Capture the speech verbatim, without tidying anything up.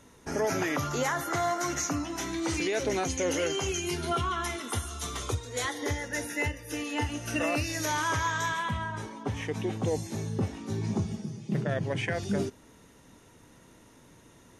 Пробный. Свет у нас тоже. Раз. Еще тут топ. Такая площадка.